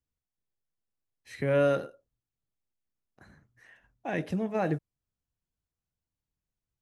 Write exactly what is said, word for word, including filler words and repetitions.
Fica. Ah, é que não vale.